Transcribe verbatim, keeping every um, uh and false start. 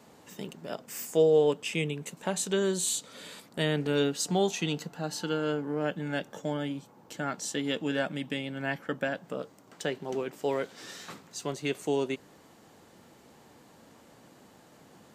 I think about four tuning capacitors, and a small tuning capacitor right in that corner. You can't see it without me being an acrobat, but take my word for it. This one's here for the